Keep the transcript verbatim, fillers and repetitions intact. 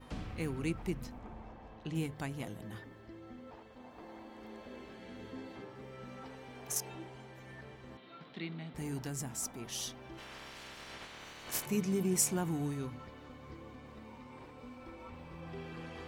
Euripid, lijepa jelena. Tri ne daju da zaspiš. Stidljivi slavuju.